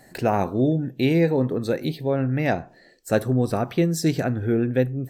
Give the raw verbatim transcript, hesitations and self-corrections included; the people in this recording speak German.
Klar, Ruhm, Ehre und unser Ich wollen mehr. Seit Homo sapiens sich an Höhlenwänden